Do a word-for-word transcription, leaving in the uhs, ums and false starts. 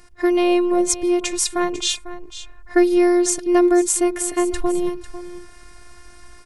Her name was Beatrice French. Her years numbered six and twenty.